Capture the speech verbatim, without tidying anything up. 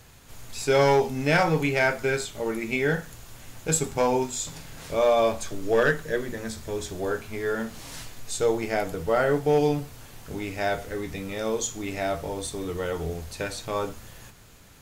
So now that we have this already here, it's supposed uh, to work. Everything is supposed to work here. So we have the variable, we have everything else. We have also the variable test H U D.